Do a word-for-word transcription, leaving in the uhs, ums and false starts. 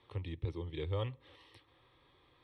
konnte die Person wieder hören.